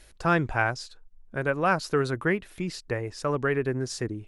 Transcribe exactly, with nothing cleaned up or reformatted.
Time passed, and at last there was a great feast day celebrated in the city.